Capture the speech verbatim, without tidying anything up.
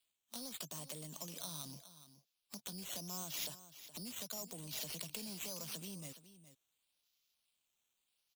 Alusta päätellen oli aamu. Mutta missä maassa ja missä kaupungissa sekä kenen seurassa viime